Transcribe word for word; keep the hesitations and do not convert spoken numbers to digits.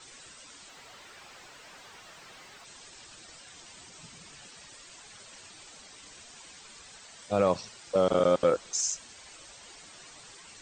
Alors, euh,